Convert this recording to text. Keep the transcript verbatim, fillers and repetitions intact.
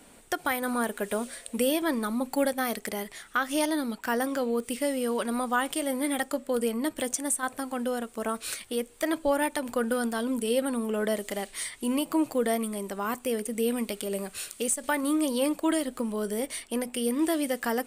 பயணமாக இருக்கட்டும், தேவன் நம்ம கூட தான் இருக்கிறார். ஆகையால் நம்ம கலங்கவோ திகவையோ நம்ம வாழ்க்கையில் என்ன நடக்க போகுது, என்ன பிரச்சனை சாத்தான் கொண்டு வர போகிறோம், எத்தனை போராட்டம் கொண்டு வந்தாலும் தேவன் உங்களோட இருக்கிறார். இன்றைக்கும் கூட நீங்கள் இந்த வார்த்தையை வைத்து தேவன்கிட்ட கேளுங்க. ஏசப்பா, நீங்கள் என் கூட இருக்கும்போது எனக்கு எந்த வித கலக்கம்